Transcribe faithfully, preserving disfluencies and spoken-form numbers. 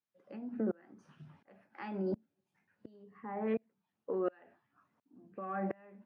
influence, if any, he held over broader